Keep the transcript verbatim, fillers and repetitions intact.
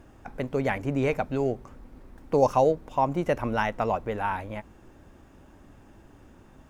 เป็นตัวอย่างที่ดีให้กับลูกตัวเขาพร้อมที่จะทำลายตลอดเวลาอย่างเงี้ย